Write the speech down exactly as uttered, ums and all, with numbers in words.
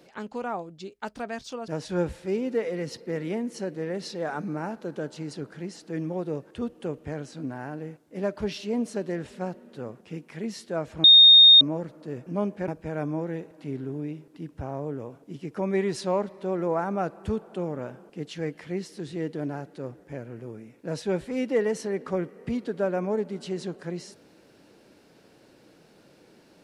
ancora oggi attraverso la... la sua fede e l'esperienza dell'essere amato da Gesù Cristo in modo tutto personale e la coscienza del fatto che Cristo ha affrontato la morte non per, per amore di Lui, di Paolo, e che come risorto lo ama tuttora, che cioè Cristo si è donato per Lui. La sua fede è l'essere colpito dall'amore di Gesù Cristo